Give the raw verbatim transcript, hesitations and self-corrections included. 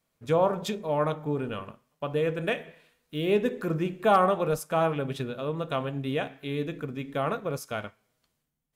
George ഓണക്കൂറിനാണ്. അപ്പം അദ്ദേഹത്തിൻ്റെ ഏത് കൃതിക്കാണ് പുരസ്കാരം ലഭിച്ചത്? അതൊന്ന് കമൻറ്റ് ചെയ്യുക. ഏത് കൃതിക്കാണ് പുരസ്കാരം?